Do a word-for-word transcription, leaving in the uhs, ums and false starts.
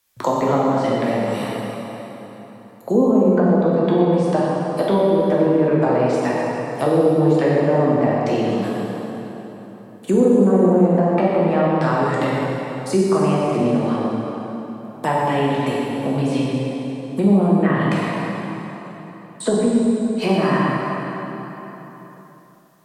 Kopi laut Mas M P ya. Kuinka sä tunnista ja tuotuista virtaleista ja luvuista, joita on täytilma? Juuri kun aioin ojentaa käteni auttaa yhden, siskoni etsi minua. Päästä irti, umisin. Minulla on nälkä. Sopi, herää.